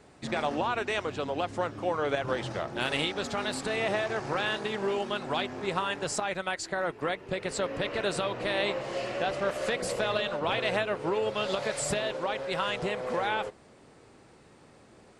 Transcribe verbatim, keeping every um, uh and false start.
He's got a lot of damage on the left front corner of that race car. And he was trying to stay ahead of Randy Ruhlman, right behind the Cytomax car of Greg Pickett. So Pickett is okay. That's where Fix fell in, right ahead of Ruhlman. Look at Said right behind him. Graf